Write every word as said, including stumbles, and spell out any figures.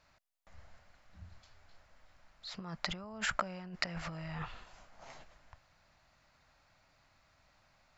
смотрешка нтв